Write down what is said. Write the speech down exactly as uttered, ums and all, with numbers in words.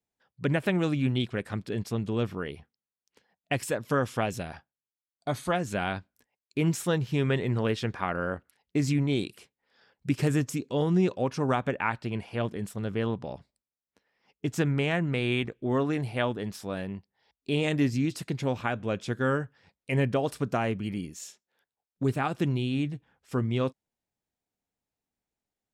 but nothing really unique when it comes to insulin delivery, except for Afrezza. Afrezza, insulin human inhalation powder, is unique because it's the only ultra-rapid acting inhaled insulin available. It's a man-made, orally inhaled insulin and is used to control high blood sugar in adults with diabetes without the need for meal